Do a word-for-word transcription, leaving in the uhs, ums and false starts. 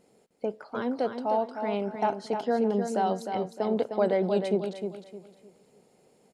They climbed, they climbed a tall, tall crane without securing themselves and filmed it for their YouTube. YouTube.